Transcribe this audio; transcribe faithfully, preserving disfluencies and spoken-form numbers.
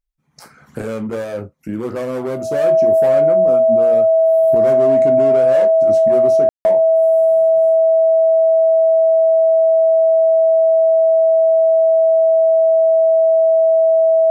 And uh, if you look on our website, you'll find them, and uh, whatever we can do to help, just give us a call.